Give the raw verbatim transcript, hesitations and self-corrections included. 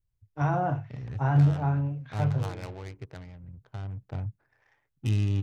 Ah, Anne, Está Anne Anne Hathaway. Hathaway, que también me encanta. Y